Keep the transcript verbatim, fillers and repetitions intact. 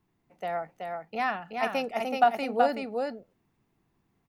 There, there, yeah, yeah. I think I, I think, think Buffy I think would Buffy would